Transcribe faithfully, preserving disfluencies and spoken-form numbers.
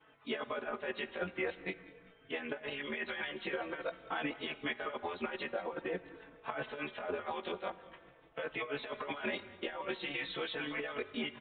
या पदार्थाची चलती असते. यंदाही मेजवान्यांची रंगत आणि एकमेकाला भोजनाची दावत देत हा सण साजरा होत होता. प्रतिवर्षाप्रमाणे यावर्षीही सोशल मीडियावर ईद